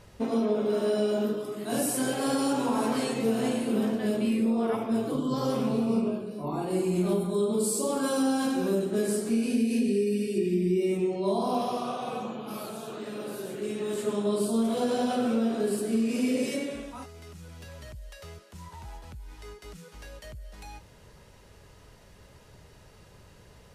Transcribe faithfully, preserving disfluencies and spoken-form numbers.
السلام عليك أيها النبي ورحمة الله وعليه أفضل الصلاة والتسليم. اللهم صل وسلم وشرف الصلاة والتسليم.